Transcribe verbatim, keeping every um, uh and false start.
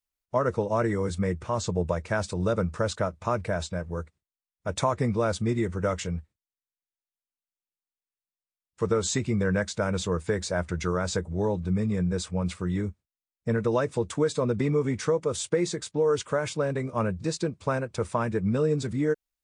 Article audio is made possible by Cast eleven Prescott Podcast Network, a Talking Glass media production. For those seeking their next dinosaur fix after Jurassic World Dominion, this one's for you. In a delightful twist on the B-movie trope of space explorers crash landing on a distant planet to find it millions of years